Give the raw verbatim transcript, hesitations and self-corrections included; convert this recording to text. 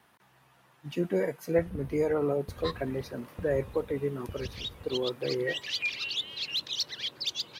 Due to excellent meteorological conditions, the airport is in operation throughout the year.